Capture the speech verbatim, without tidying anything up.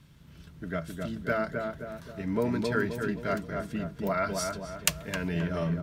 We've got feedback, a momentary feedback with a feed blast, and a um,